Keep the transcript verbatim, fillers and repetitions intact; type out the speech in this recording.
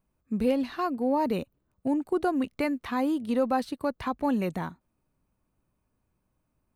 ᱵᱷᱮᱞᱦᱟ ᱜᱳᱣᱟ ᱨᱮ ᱩᱱᱠᱩ ᱫᱚ ᱢᱤᱫᱴᱟᱝ ᱛᱷᱟᱭᱤ ᱜᱤᱨᱟᱹᱵᱟᱥᱤ ᱠᱚ ᱛᱷᱟᱯᱚᱱ ᱞᱮᱫᱟ ᱾